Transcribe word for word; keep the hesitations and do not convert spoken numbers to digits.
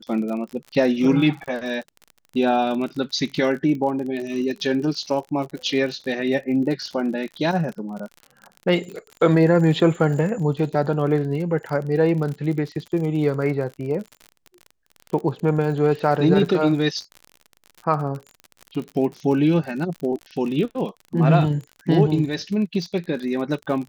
Fund का मतलब क्या यूलिप है या मतलब सिक्योरिटी बॉन्ड में है या जनरल स्टॉक मार्केट शेयर्स पे है या इंडेक्स फंड है, क्या है तुम्हारा? नहीं, मेरा म्यूचुअल फंड है, मुझे ज़्यादा नॉलेज नहीं है, बट हाँ मेरा ये मंथली बेसिस पे मेरी ईएमआई जाती है, तो उसमें मैं जो है चार नहीं नहीं, हजार तो का। इन्वेस्ट हाँ हाँ। जो पोर्टफोलियो है ना, पोर्टफोलियो हम्म हमारा, हम्म हम्म वो हम्म। इन्वेस्टमेंट किस पे कर रही है? मतलब कम